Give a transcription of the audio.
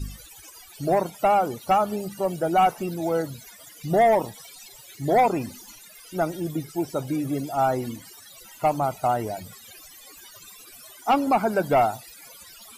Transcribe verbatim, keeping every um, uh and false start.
Mortal, coming from the Latin word mors, moris, nang ibig po sabihin ay kamatayan. Ang mahalaga,